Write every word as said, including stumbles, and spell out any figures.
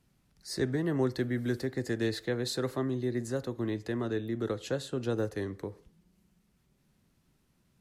Sebbene molte biblioteche tedesche avessero familiarizzato con il tema del libero accesso già da tempo.